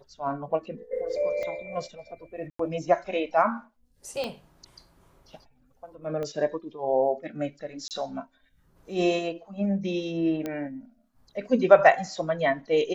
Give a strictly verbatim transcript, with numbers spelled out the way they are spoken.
scorso anno, qualche lo scorso autunno sono stato per due mesi a Creta, Sì. cioè, quando mai me lo sarei potuto permettere, insomma. E quindi, mh, e quindi vabbè, insomma, niente.